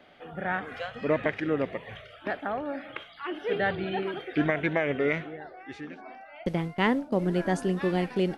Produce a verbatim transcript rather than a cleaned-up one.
Beras. Berapa kilo dapat? Nggak tahu. Sudah di timbang-timbang gitu ya? Iya. Isinya. Sedangkan komunitas lingkungan Clean